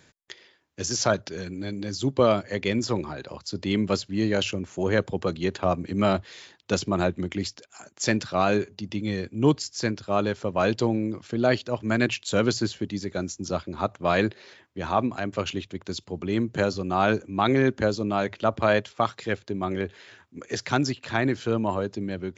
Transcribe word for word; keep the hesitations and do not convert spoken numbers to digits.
Es ist halt eine, eine super Ergänzung halt auch zu dem, was wir ja schon vorher propagiert haben, immer, dass man halt möglichst zentral die Dinge nutzt, zentrale Verwaltung, vielleicht auch Managed Services für diese ganzen Sachen hat, weil wir haben einfach schlichtweg das Problem Personalmangel, Personalknappheit, Fachkräftemangel. Es kann sich keine Firma heute mehr wirklich